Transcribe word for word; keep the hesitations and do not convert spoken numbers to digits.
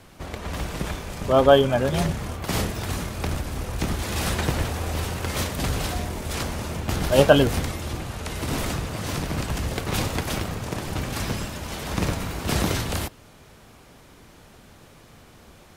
Qua vây mà đó nhé. Ahí salió.